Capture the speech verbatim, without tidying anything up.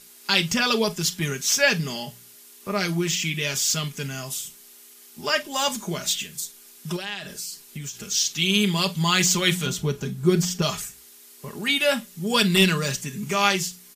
I'd tell her what the spirit said and all, but I wish she'd ask something else. Like love questions. Gladys used to steam up my surface with the good stuff, but Rita wasn't interested in guys.